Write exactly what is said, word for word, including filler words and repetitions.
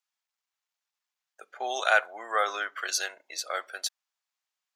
The pool at Wooroloo Prison is open to